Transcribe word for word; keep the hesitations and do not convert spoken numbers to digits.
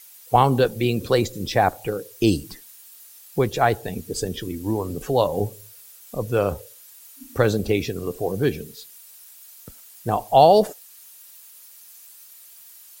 wound up being placed in chapter eight, which I think essentially ruined the flow of the presentation of the four visions. Now, all